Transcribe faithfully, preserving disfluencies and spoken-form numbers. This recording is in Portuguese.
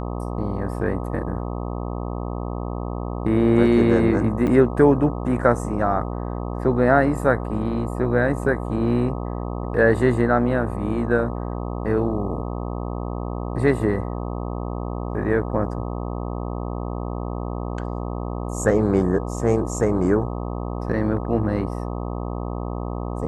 Sim, eu sei, entendo. Tá entendendo, né? E, e, e o teu do pica assim, ah, se eu ganhar isso aqui, se eu ganhar isso aqui, é G G na minha vida, eu. G G. Seria quanto? cem mil, cem, cem mil. cem mil por mês.